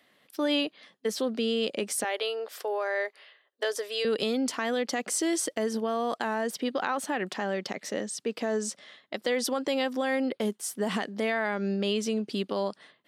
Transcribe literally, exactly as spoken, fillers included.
Hopefully, this will be exciting for those of you in Tyler, Texas, as well as people outside of Tyler, Texas, because if there's one thing I've learned, it's that there are amazing people